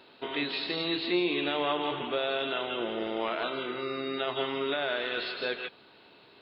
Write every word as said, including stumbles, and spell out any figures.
قسيسين ورهبانا وأنهم لا يستكبرون